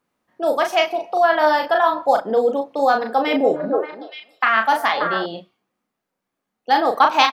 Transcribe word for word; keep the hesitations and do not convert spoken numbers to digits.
หนูก็เช็คทุกตัวเลยก็ลองกดดูทุกตัวมันก็ไม่บุ๋มตาก็ใสดีแล้วหนูก็แพ็ค